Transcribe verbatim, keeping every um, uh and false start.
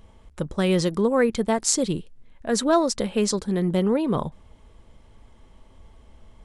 The play is a glory to that city, as well as to Hazleton and Ben Remo.